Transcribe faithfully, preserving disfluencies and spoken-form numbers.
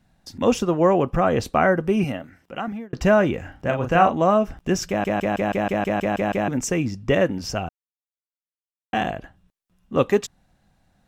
Most of the world would probably aspire to be him. But I'm here to tell you that without love, this guy can say he's dead inside. Look, it's